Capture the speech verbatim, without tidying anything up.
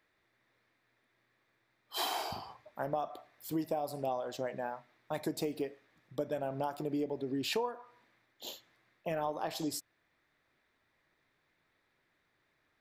I'm up three thousand dollars right now. I could take it, but then I'm not going to be able to reshort, and I'll actually